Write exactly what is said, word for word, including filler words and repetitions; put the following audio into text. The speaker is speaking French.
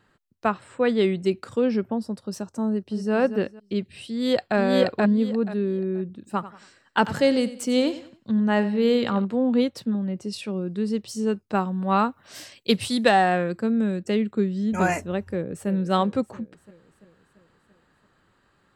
Parfois, il y a eu des creux, je pense, entre certains épisodes. Et puis, euh, au niveau de... Enfin, après l'été, on avait un bon rythme. On était sur deux épisodes par mois. Et puis, bah, comme tu as eu le Covid, ouais. c'est vrai que ça nous a un peu coupé.